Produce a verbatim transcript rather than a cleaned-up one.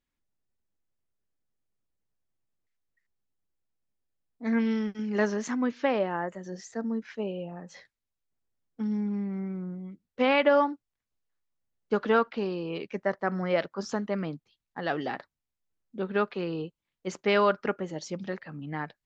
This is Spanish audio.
Mm, las dos están muy feas, las dos están muy feas. Mm, pero yo creo que, que tartamudear constantemente al hablar. Yo creo que es peor tropezar siempre al caminar.